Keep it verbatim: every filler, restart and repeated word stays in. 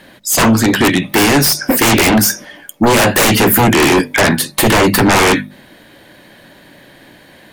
Songs included Beers, Feelings, We Are Deja Voodoo, and Today Tomorrow.